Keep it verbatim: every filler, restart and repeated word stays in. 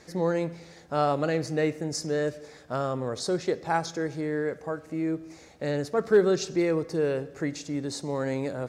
This morning, uh, my name is Nathan Smith. Um, I'm an associate pastor here at Parkview, and it's my privilege to be able to preach to you this morning uh,